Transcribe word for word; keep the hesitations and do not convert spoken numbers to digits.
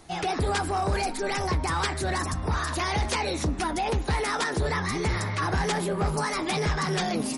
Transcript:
Charo chari chupa ven fana basura bana. Abano chupa fuera fena balonchi.